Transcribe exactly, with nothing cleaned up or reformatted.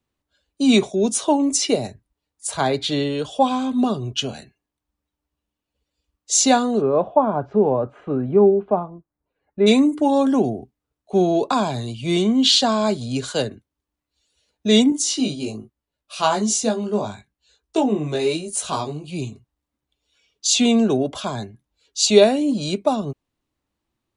一壶葱茜，才知花梦准。香娥化作此幽芳，凌波路，古岸云纱遗恨。林气影，含香乱，动梅藏韵。熏炉畔，悬一棒